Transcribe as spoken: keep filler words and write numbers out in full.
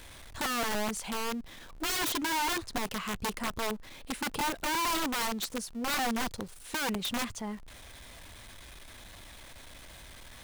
Hilarious Hen, why should we not make a happy couple if we can only arrange this one little foolish matter?